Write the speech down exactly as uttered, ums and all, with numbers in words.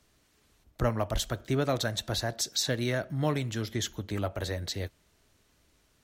Però amb la perspectiva dels anys passats seria molt injust discutir la presència.